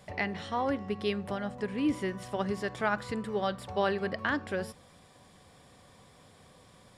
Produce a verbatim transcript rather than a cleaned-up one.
and how it became one of the reasons for his attraction towards Bollywood actress